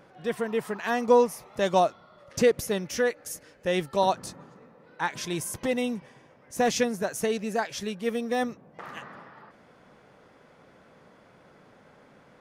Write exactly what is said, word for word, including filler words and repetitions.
Different, different angles. They've got tips and tricks. They've got actually spinning sessions that Saeed is actually giving them.